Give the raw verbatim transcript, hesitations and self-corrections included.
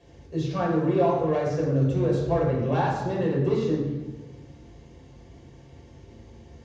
is trying to reauthorize seven oh two as part of a last-minute addition